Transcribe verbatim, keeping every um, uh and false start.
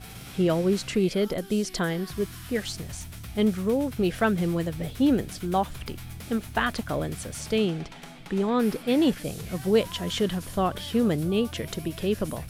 He always treated at these times with fierceness, and drove me from him with a vehemence lofty, emphatical, and sustained, beyond anything of which I should have thought human nature to be capable.